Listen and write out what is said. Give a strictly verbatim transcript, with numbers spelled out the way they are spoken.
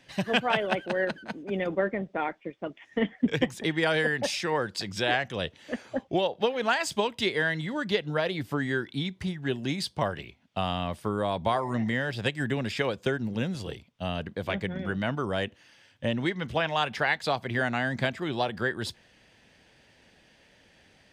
He'll probably like wear, you know, Birkenstocks or something. He'd be out here in shorts, exactly. Well, when we last spoke to you, Erin, you were getting ready for your E P release party uh, for uh, Barroom Mirrors. I think you were doing a show at Third and Lindsley, uh, if I mm-hmm. could remember right. And we've been playing a lot of tracks off it here on Iron Country. A lot of great response.